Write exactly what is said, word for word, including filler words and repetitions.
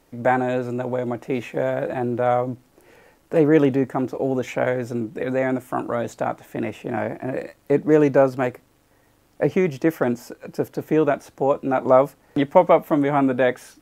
banners and they'll wear my t-shirt, and um, they really do come to all the shows, and they're there in the front row start to finish, you know, and it, it really does make a huge difference to, to feel that support and that love. You pop up from behind the decks